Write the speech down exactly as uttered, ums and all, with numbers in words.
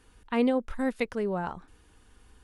I know perfectly well.